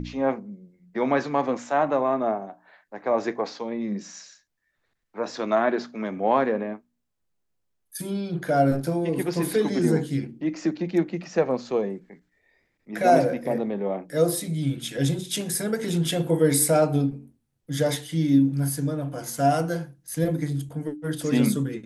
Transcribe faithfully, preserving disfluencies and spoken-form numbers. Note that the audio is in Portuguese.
tinha, deu mais uma avançada lá na, naquelas equações fracionárias com memória, né? Sim, cara, eu O que que tô, você tô feliz descobriu? aqui. O que que, se- o que, que, o que que se avançou aí? Cara? Me dá uma Cara, explicada é, melhor. é o seguinte, a gente tinha, você lembra que a gente tinha conversado, já acho que na semana passada, você lembra que a gente conversou já Sim, sobre